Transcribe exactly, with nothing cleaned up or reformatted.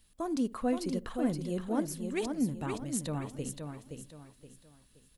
Bondi quoted Bondi a poem he had once written about Miss Dorothy.